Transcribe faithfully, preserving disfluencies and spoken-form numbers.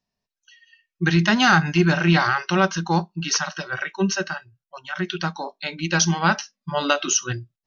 Britainia Handi berria antolatzeko gizarte berrikuntzetan oinarritutako egitasmo bat moldatu zuen.